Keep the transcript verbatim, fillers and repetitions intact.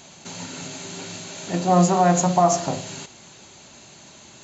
Это называется Пасха.